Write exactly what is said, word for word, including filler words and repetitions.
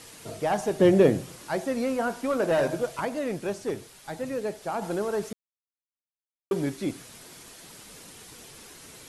gas attendant. I said, ये यहाँ क्यों लगाया? Because I get interested. I tell you, I get charged whenever I see mirchi.